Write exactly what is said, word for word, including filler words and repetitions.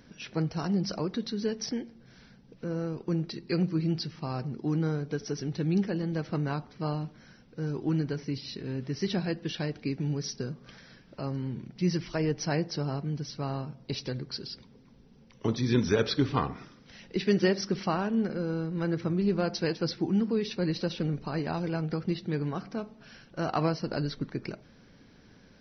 spontan ins Auto zu setzen äh, und irgendwo hinzufahren, ohne dass das im Terminkalender vermerkt war, äh, ohne dass ich äh, der Sicherheit Bescheid geben musste. Ähm, diese freie Zeit zu haben, das war echter Luxus. Und Sie sind selbst gefahren? Ich bin selbst gefahren. Äh, meine Familie war zwar etwas beunruhigt, weil ich das schon ein paar Jahre lang doch nicht mehr gemacht habe, äh, aber es hat alles gut geklappt.